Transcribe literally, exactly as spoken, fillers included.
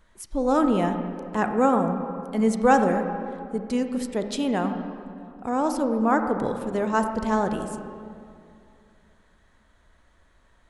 Spologna at Rome and his brother, the Duke of Strachino, are also remarkable for their hospitalities.